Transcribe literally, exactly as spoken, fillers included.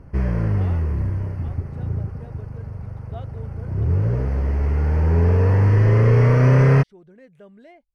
शोधणे जमले